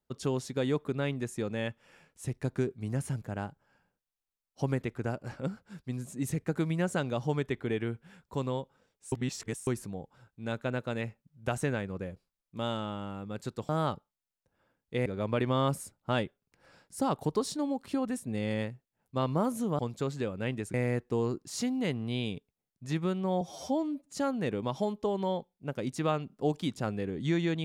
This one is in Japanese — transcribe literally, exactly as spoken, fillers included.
調子が良くないんですよね。せっかく皆さんから褒めてくだせっかく皆さんが褒めてくれるこのボイスもなかなかね出せないので、まあまあちょっとまあ映画頑張ります。はい。さあ今年の目標ですね。まあまずは本調子ではないんですが、えっと新年に自分の本チャンネル、まあ本当のなんか一番大きいチャンネル、ゆうゆうに